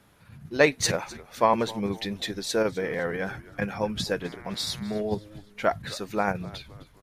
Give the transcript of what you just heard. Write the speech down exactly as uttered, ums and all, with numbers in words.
Later, farmers moved into the survey area and homesteaded on small tracts of land.